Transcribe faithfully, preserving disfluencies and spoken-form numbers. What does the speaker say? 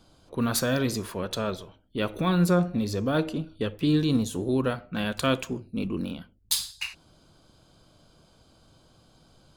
kuna sayari zifuatazo. Ya kwanza ni Zebaki, ya pili ni Zuhura na ya tatu ni Dunia.